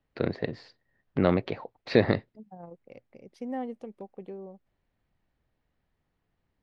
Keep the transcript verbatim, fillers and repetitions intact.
Entonces, no me quejo. Ah, ok, ok. Sí, no, yo tampoco, yo